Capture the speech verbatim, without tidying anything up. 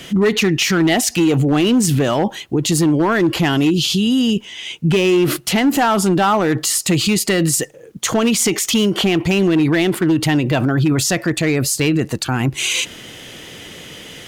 Richard Chernesky of Waynesville, which is in Warren County, he gave ten thousand dollars to Husted's twenty sixteen campaign when he ran for lieutenant governor. He was Secretary of State at the time.